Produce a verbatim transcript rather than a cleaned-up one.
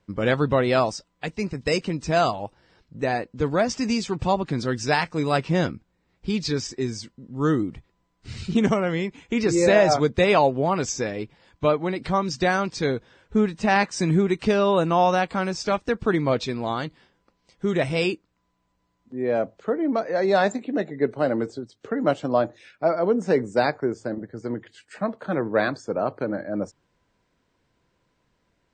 but everybody else, I think that they can tell that the rest of these Republicans are exactly like him. He just is rude. You know what I mean? He just yeah. says what they all want to say, but when it comes down to who to tax and who to kill and all that kind of stuff, they're pretty much in line. Who to hate. Yeah, pretty much. Yeah, I think you make a good point. I mean, it's, it's pretty much in line. I, I wouldn't say exactly the same because I mean, Trump kind of ramps it up in a, in a